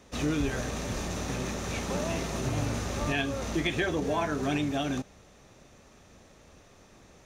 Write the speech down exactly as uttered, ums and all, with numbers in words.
through there. And you can hear the water running down in